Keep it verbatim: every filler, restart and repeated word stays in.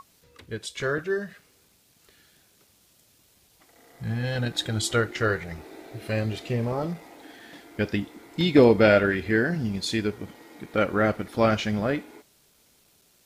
its charger, and it's going to start charging. The fan just came on. Got the Ego battery here. You can see the get that rapid flashing light.